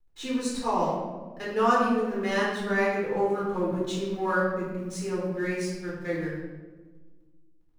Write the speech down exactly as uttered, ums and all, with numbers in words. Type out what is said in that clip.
She was tall, and not even the man's ragged overcoat which she wore could conceal the grace of her figure.